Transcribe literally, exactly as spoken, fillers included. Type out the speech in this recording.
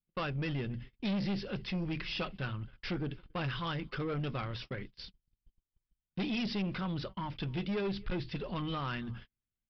five million eases a two-week shutdown triggered by high coronavirus rates. The easing comes after videos posted online